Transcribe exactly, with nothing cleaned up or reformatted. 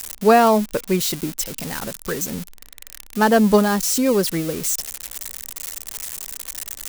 Well, but we should be taken out of prison. Madame Bonacieux was released.